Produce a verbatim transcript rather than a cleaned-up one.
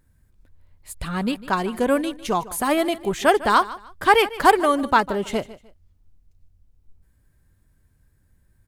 સ્થાનિક કારીગરોની ચોકસાઈ અને કુશળતા ખરેખર નોંધપાત્ર છે.